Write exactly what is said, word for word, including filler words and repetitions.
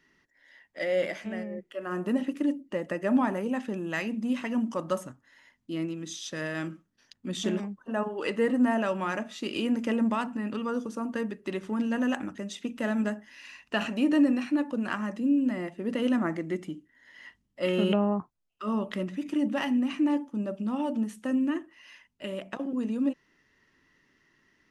آه، احنا امم. كان عندنا فكرة تجمع العيلة في العيد دي حاجة مقدسة. يعني مش آه، مش اللي هو امم. لو قدرنا لو معرفش ايه نكلم بعض نقول بعض خصوصا طيب بالتليفون، لا لا لا، ما كانش فيه الكلام ده. تحديدا ان احنا كنا قاعدين في بيت عيلة مع جدتي. اه. الله. آه، كان فكرة بقى ان احنا كنا بنقعد نستنى آه، اول يوم